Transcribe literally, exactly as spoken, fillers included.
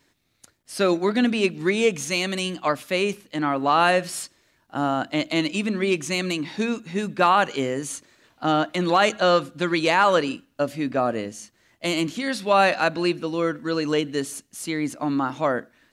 So we're going to be re-examining our faith in our lives uh, and, and even re-examining who, who God is uh, in light of the reality of who God is. And, and here's why I believe the Lord really laid this series on my heart.